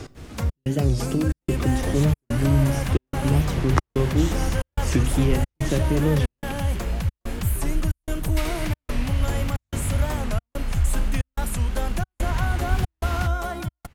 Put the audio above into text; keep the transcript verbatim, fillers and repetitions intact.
Dans un studio de contrôle du ministère Macro-Jory, ce qui est tout à fait logique.